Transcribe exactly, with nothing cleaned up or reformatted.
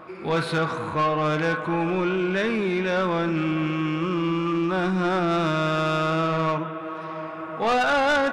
وسخر لكم الليل والنهار وآتاكم